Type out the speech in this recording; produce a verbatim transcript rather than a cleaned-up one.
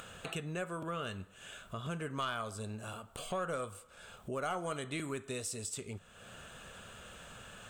I could never run one hundred miles, and uh, part of what I want to do with this is to